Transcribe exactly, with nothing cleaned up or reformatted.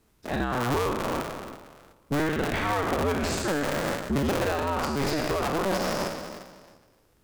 And our road, we're in the power of the Holy Spirit. We look at us and we say, God, what is